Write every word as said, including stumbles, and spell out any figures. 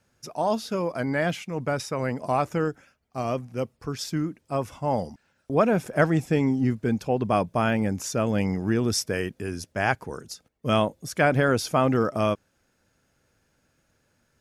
He's also a national best-selling author of The Pursuit of Home. What if everything you've been told about buying and selling real estate is backwards? Well, Scott Harris, founder of